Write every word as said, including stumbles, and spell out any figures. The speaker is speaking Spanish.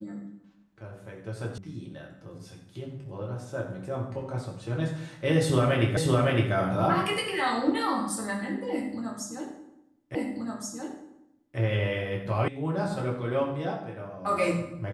Bien. Perfecto, es Argentina. Entonces, ¿quién podrá ser? Me quedan pocas opciones. Es de Sudamérica, es Sudamérica, ¿verdad? Ah, ¿qué te queda uno solamente? ¿Una opción? ¿Una opción? Eh, todavía una, solo Colombia, pero... Ok. Me